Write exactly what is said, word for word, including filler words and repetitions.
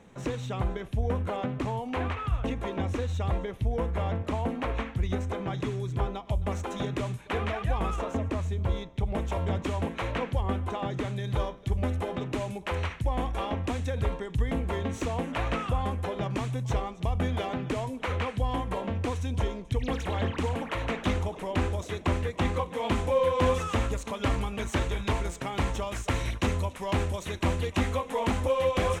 Session before God come. Keep in a session before God come. Place them a use man a up a stadium. Them no want us a crossing beat too much of your drum. No want tie and they love too much bubble gum. Want a punch a limp bring win song. Want color man to chant Babylon down. No want rum busting drink too much white rum. They kick up rum bust it up they kick up rum bust. Yes color man they say you loveless conscious. Kick up rum bust it up they kick up rum bust.